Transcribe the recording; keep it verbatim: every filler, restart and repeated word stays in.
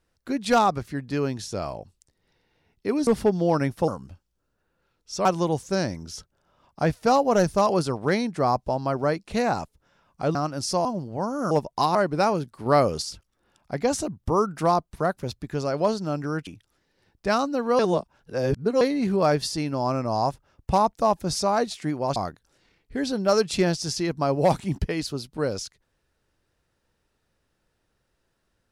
Good job if you're doing so. It was a beautiful morning for me. Saw little things. I felt what I thought was a raindrop on my right calf. I looked down and saw a worm of eye, but that was gross. I guess a bird dropped breakfast because I wasn't under a tree. Down the road, a middle lady who I've seen on and off popped off a side street while she walked. Here's another chance to see if my walking pace was brisk.